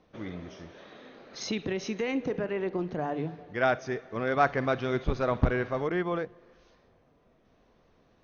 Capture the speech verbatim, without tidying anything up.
quindici. Sì, Presidente, parere contrario. Grazie. Onorevole Vacca, immagino che il suo sarà un parere favorevole.